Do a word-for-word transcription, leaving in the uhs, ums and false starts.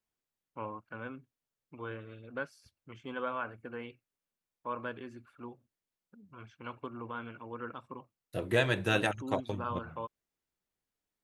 اه تمام. وبس مشينا بقى بعد كده ايه، حوار بقى الايزك فلو، مشيناه كله بقى من اوله لاخره، طب جامد، ده ليه علاقة والتولز بقى ب- والحوار.